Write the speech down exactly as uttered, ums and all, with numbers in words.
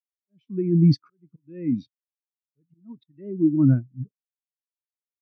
especially in these critical days. But you know, today we want to